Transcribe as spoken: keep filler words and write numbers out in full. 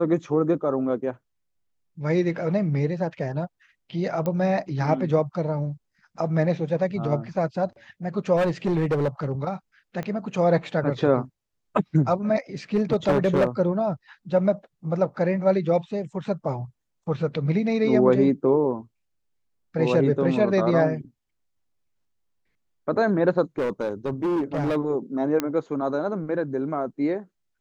तो कि छोड़ के करूंगा क्या। वही दिक्कत नहीं, मेरे साथ क्या है ना, कि अब मैं यहाँ पे हम्म। जॉब कर रहा हूँ। अब मैंने सोचा था कि जॉब के हाँ। साथ साथ मैं कुछ और स्किल भी डेवलप करूंगा, ताकि मैं कुछ और एक्स्ट्रा कर अच्छा। सकूं। अब मैं स्किल तो अच्छा तब अच्छा। डेवलप करूँ ना, जब मैं मतलब करेंट वाली जॉब से फुर्सत पाऊं। फुर्सत तो मिल ही नहीं रही तो है मुझे। वही तो प्रेशर वही पे तो मैं प्रेशर दे बता रहा दिया है। हूँ। पता है मेरे साथ क्या होता है, जब भी क्या? मतलब मैनेजर मेरे को सुनाता है ना, तो मेरे दिल में आती है